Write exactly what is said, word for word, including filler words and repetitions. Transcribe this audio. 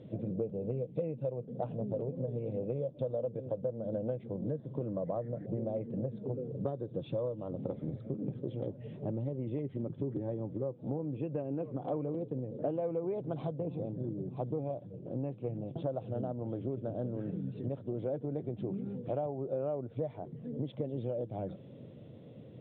في البلد هذه هي ثروة، احنا ثروتنا هي هذه. ان شاء الله ربي قدرنا ان ننشر الناس الكل مع بعضنا بمعية الناس الكل بعد التشاور مع الاطراف الناس الكل. اما هذه جاي في مكتوب هاي انفلوب مهم جدا ان نسمع اولويات الناس. الاولويات ما نحداش يعني حدوها الناس لهنا. ان شاء الله احنا نعملوا مجهودنا انه ناخذوا اجراءات، ولكن شوف راهو راهو الفلاحه مش كان اجراءات عاجله.